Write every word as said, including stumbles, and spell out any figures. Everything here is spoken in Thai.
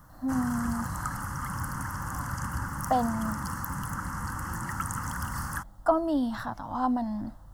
เป็นก็มีค่ะแต่ว่ามัน